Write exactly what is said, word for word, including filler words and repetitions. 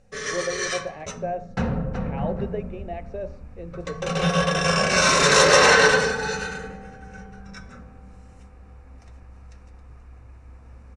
were they able to access? How did they gain access into the system?